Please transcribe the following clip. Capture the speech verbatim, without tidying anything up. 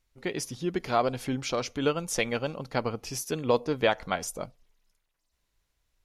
ist die hier begrabene Filmschauspielerin, Sängerin und Kabarettistin Lotte Werkmeister.